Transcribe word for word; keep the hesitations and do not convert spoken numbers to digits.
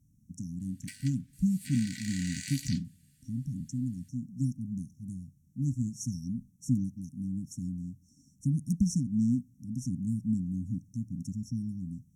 ต่อแรงขับเคลื่อนเพื่อคุณอยู่ในทุกถิ่นพร้อมผ่านช่วงเวลาที่ยากลำบากให้ได้นี่คือสามสิ่งหลักๆในเว็บไซต์นี้สำหรับเอพิโซดนี้เอพิโซดแรกหนึ่งในหกที่ผมจะค่อยๆเล่านะ